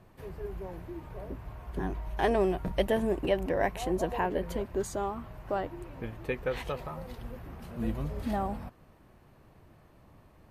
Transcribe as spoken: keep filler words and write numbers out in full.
I don't know. It doesn't give directions of how to take this off, but... Did you take that stuff out? Leave them? No.